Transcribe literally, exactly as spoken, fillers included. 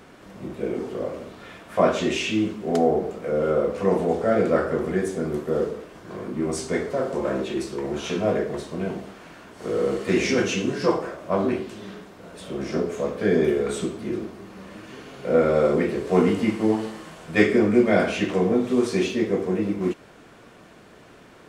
intelectuală. Face și o uh, provocare, dacă vreți, pentru că e un spectacol aici, este o scenare, cum spuneam. Uh, te joci un joc al lui. Este un joc foarte uh, subtil. Uh, uite, politicul, de când lumea și pământul, se știe că politicul